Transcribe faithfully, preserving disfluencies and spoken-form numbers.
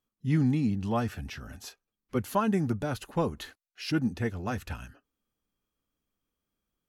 You need life insurance, but finding the best quote shouldn't take a lifetime.